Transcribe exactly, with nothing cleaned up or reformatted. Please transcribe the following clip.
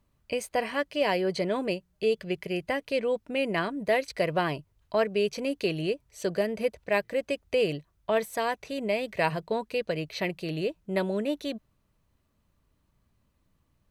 इस तरह के आयोजनों में एक विक्रेता के रूप में नाम दर्ज करवाएँ और बेचने के लिए सुगंधित प्राकृतिक तेल और साथ ही नए ग्राहकों के परीक्षण के लिए नमूने की